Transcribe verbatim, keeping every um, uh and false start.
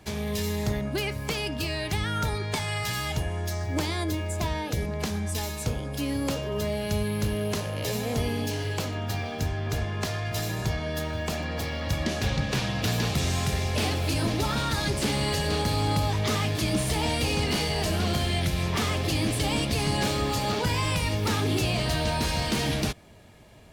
And we figured out that when the tide comes, I'll take you away. If you want to, I can save you. I can take you away from here.